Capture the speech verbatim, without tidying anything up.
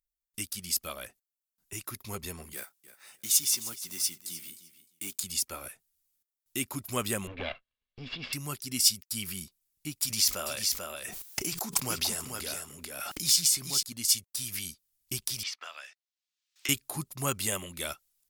et qui disparaît. Écoute-moi bien mon gars, ici c'est moi qui décide qui vit et qui disparaît. Écoute-moi bien mon gars, ici c'est moi qui décide qui vit et qui disparaît. disparaît. Écoute-moi bien mon gars, mon gars, ici c'est moi qui décide qui vit et qui disparaît. Écoute-moi bien mon gars,